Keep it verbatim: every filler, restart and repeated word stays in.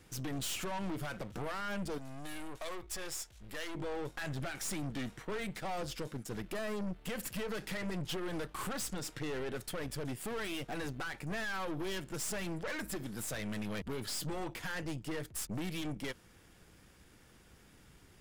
It's been strong. We've had the brand new Otis, Gable, and Maxime Dupri cards drop into the game. Gift Giver came in during the Christmas period of twenty twenty-three and is back now with the same, relatively the same anyway, with small candy gifts, medium gifts,